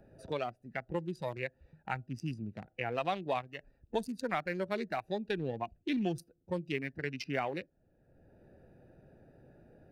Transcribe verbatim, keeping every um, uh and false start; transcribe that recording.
scolastica provvisoria antisismica e all'avanguardia, posizionata in località Fonte Nuova. Il M U S T contiene tredici aule,